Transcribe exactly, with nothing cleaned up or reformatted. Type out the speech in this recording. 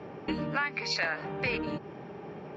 Lancashire, B.